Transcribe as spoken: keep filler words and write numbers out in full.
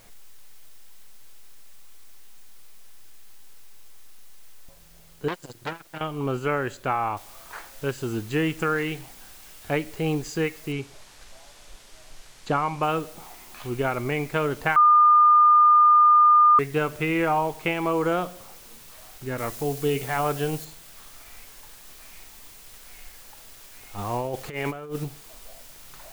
This is Duck Hunting Missouri style. This is a G three eighteen sixty John boat. We got a Minn Kota towel rigged up here, all camoed up. We got our full big halogens, all camoed.